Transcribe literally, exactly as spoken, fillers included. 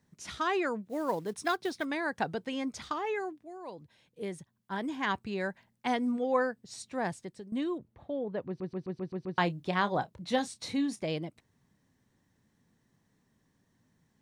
entire world, it's not just America, but the entire world is unhappier and more stressed. It's a new poll that was, was, was, was, was, was by Gallup just Tuesday, and it